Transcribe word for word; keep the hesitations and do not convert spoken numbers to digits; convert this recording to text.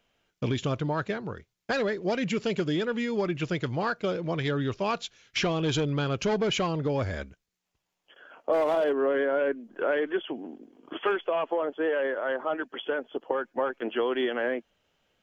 At least not to Mark Emery. Anyway, what did you think of the interview? What did you think of Mark? I want to hear your thoughts. Sean is in Manitoba. Sean, go ahead. Oh, hi, Roy. I, I just, first off, I want to say I, I one hundred percent support Mark and Jody, and I think